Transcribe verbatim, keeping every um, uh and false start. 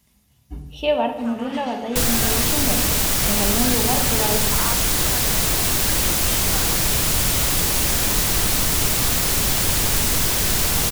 Gebhard murió en la batalla contra los hunos, en algún lugar fuera de Huns.